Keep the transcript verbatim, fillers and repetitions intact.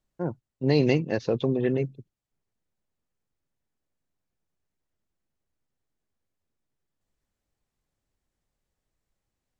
हाँ, नहीं नहीं, ऐसा तो मुझे नहीं।